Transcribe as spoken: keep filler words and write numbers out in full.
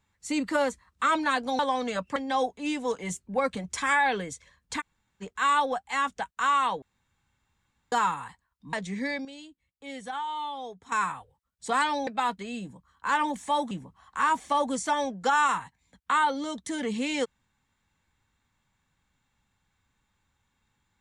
See, because I'm not going to on there. No evil is working tireless, tirelessly, hour after hour. God, did you hear me? Is all power. So I don't worry about the evil. I don't focus evil. I focus on God. I look to the hill.